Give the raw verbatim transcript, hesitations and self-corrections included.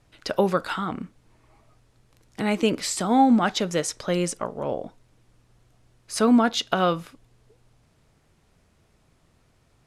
to overcome. And I think so much of this plays a role. So much of